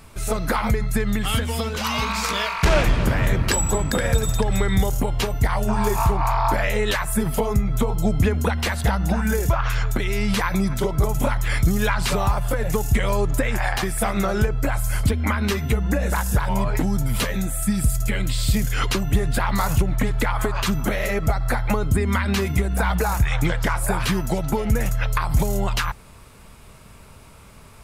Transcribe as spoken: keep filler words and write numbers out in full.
Son gamete mil sept cents Ben poco bel comme mon poco caoulé. Donc ben là c'est vendre ou bien braquage cagoulé. Pays y'a ni drogue en vrac, ni l'argent à faire. Donc all day, descend dans les places. Check ma nigga bless. Ça ni poudre vingt-six, skunk shit. Ou bien jama jumpy café tout ben bakak mandé ma nigga tabla. Nous casse vieux gros bonnet avant